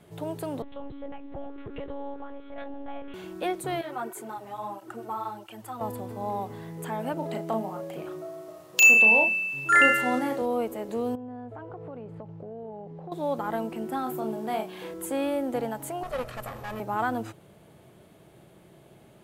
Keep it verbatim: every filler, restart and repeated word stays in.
통증도 좀 심했고 붓기도 많이 심했는데 일주일만 지나면 금방 괜찮아져서 잘 회복됐던 것 같아요. 구독! 그 전에도 이제 눈은 쌍꺼풀이 있었고 코도 나름 괜찮았었는데 지인들이나 친구들이 가장 많이 말하는 부분